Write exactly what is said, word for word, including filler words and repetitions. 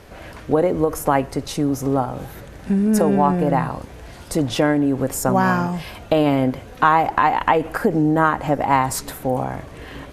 what it looks like to choose love, mm. to walk it out, to journey with someone. Wow. And I, I, I could not have asked for